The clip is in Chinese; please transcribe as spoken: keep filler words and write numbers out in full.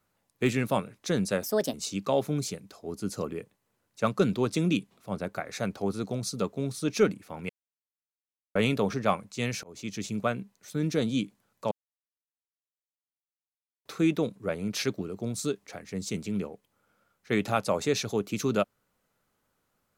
Vision Fund 正在缩减其高风险投资策略，将更多精力放在改善投资公司的公司治理方面。软银董事长兼首席执行官孙正义告推动软银持股的公司产生现金流，这与他早些时候提出的